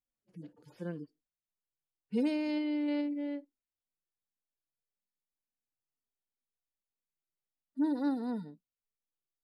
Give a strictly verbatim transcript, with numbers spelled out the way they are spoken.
たりとかするんです。へえ。うんうんうん。